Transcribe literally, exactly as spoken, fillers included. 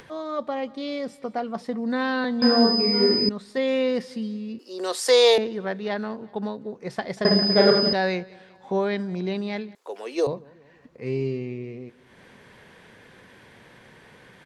No, ¿para qué? Total va a ser un año, que no sé si, y no sé, y en realidad no, como esa, esa típica lógica de joven millennial como yo, eh,